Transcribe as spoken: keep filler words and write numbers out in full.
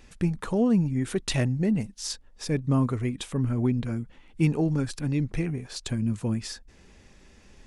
"I've been calling you for ten minutes," said Marguerite from her window, in almost an imperious tone of voice.